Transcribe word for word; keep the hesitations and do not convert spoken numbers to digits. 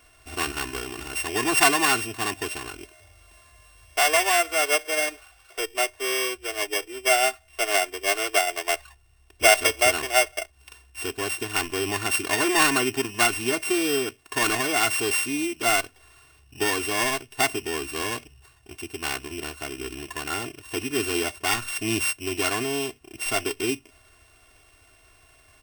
من همراهمون هستم. قربان سلام عرض میکنم، خوش آمدید. سلام عرض ادب دارم خدمت جناب عالی و شنوندگان برنامه. در خدمتتون هستم. سپاس که همراه ما هستید. آقای محمدی پور، وضعیت کالاهای اساسی در بازار، کف بازار، اون که مردم میرن خریداری میکنن، خیلی رضایت بخش نیست. نگران شب عید